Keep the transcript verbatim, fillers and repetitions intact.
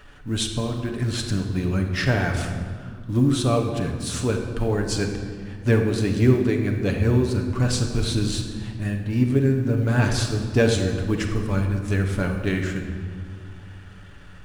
responded instantly like chaff. Loose objects flipped towards it. There was a yielding in the hills and precipices, and even in the mass of desert which provided their foundation.